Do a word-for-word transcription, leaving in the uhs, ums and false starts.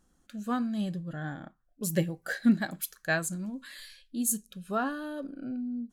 това не е добра сделка, наобщо казано. И затова